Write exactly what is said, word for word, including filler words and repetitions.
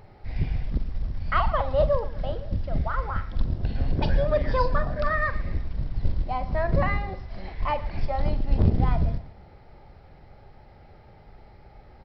I'm a little baby chihuahua. I think with chihuahua. Yeah, sometimes actually we do that.